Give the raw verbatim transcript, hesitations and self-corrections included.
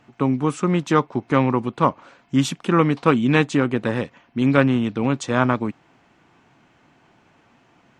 동부 수미 지역 국경으로부터 이십 킬로미터 이내 지역에 대해 민간인 이동을 제한하고 있습니다.